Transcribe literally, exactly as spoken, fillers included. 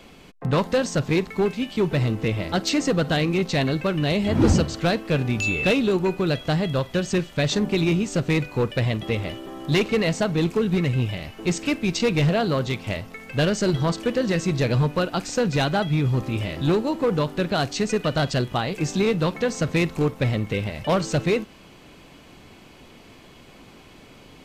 Doctor सफेद coat ही क्यों पहनते हैं, अच्छे से बताएंगे। चैनल पर नए हैं तो सब्सक्राइब कर दीजिए। कई लोगों को लगता है डॉक्टर सिर्फ फैशन के लिए ही सफेद कोट पहनते हैं, लेकिन ऐसा बिल्कुल भी नहीं है। इसके पीछे गहरा लॉजिक है। दरअसल हॉस्पिटल जैसी जगहों पर अक्सर ज्यादा भीड़ होती है। लोगों को डॉक्टर का अच्छे से पता चल पाए, इसलिए डॉक्टर सफेद कोट पहनते हैं। और सफेद